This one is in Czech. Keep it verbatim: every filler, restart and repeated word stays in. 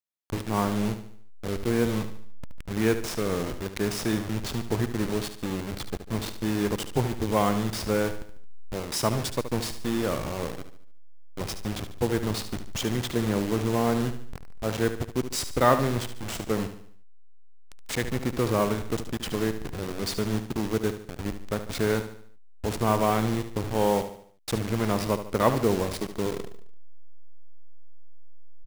poznání, ale to je věc jakési vnitřní pohyblivosti, schopnosti rozpohybování své samostatnosti a vlastní zodpovědnosti v přemýšlení a uvažování, a že pokud správným způsobem všechny tyto záležitosti člověk ve svém nitru uvede pohyb, takže poznávání toho, co můžeme nazvat pravdou, a jsou to